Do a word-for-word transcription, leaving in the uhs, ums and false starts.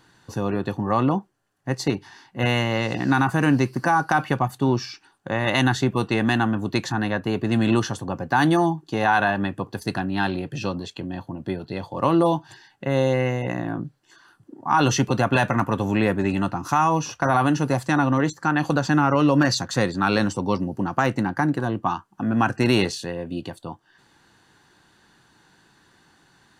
θεωρεί ότι έχουν ρόλο. Έτσι. Ε, να αναφέρω ενδεικτικά κάποιοι από αυτούς. Ε, ένας είπε ότι εμένα με βουτήξανε γιατί επειδή μιλούσα στον καπετάνιο και άρα με υποπτευθήκαν οι άλλοι επιζώντες και με έχουν πει ότι έχω ρόλο. Ε, άλλος είπε ότι απλά έπαιρνα πρωτοβουλία επειδή γινόταν χάος. Καταλαβαίνεις ότι αυτοί αναγνωρίστηκαν έχοντας ένα ρόλο μέσα, ξέρεις, να λένε στον κόσμο που να πάει, τι να κάνει κτλ. Με μαρτυρίες ε, βγήκε αυτό.